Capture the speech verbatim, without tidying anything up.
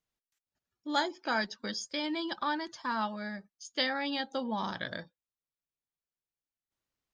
Lifeguards were standing on a tower, staring at the water.